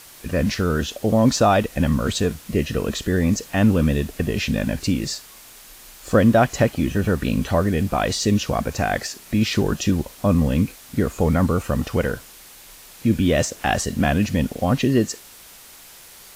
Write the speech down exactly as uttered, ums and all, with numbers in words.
adventurers alongside an immersive digital experience and limited edition N F Ts. Friend dot tech users are being targeted by SIM swap attacks. Be sure to unlink your phone number from Twitter. U B S Asset Management launches its